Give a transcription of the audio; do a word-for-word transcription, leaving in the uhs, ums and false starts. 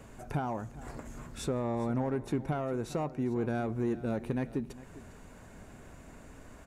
power. So in order to power this up, you would have it uh, connected